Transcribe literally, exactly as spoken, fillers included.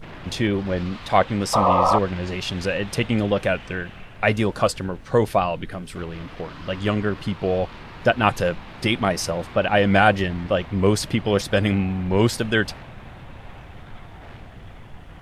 to when talking with some of these organizations, uh, taking a look at their ideal customer profile becomes really important. Like younger people, that, not to date myself, but I imagine like most people are spending most of their time